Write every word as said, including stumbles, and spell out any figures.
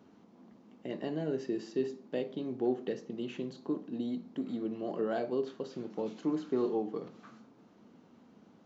an analysis says packing both destinations could lead to even more arrivals for Singapore through spillover